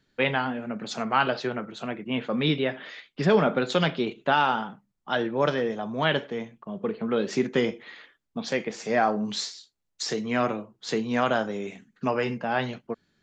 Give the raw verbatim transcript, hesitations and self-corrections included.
buena, es una persona mala, si es una persona que tiene familia, quizás una persona que está al borde de la muerte, como por ejemplo decirte, no sé, que sea un s- señor, señora de noventa años,